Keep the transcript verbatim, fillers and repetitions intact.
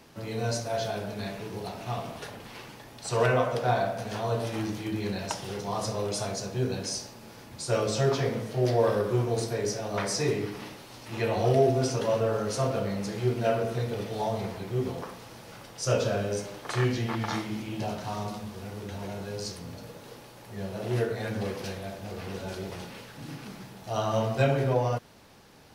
D N S admin at google dot com. So right off the bat, and I like to use Vue D N S, but there's lots of other sites that do this. So searching for Google space L L C, you get a whole list of other subdomains that you would never think of belonging to Google, such as two G U G E dot com, whatever the hell that is, and, you know, that weird Android thing, I've never heard of that either. Um, then we go on